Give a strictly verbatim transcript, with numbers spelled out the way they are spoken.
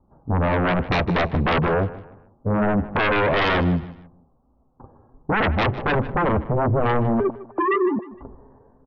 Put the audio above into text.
you know, I want to talk about the bubble. And so, um, yeah, that's quite fun.